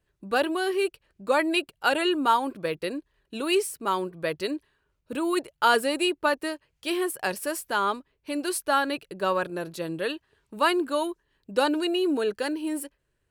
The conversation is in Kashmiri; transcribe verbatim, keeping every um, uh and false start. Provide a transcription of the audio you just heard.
برماہٕکۍ گۄڈٕنِکۍ ارل mount beaten, Louis mount beaten, روٗدۍ آزٲدی پتہٕ کینٛہَس عرصس تام ہندوستانٕکۍ گورنر جنرل، وۅں گوٚو دۄنوٕنی ملکن ہٕنٛز۔